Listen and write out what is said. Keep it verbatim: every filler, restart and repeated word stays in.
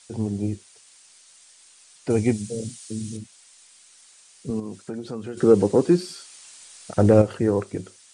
من البيت. كنت باجيب إمم، كنت باجيب ساندوتشات كده بطاطس على خيار كده.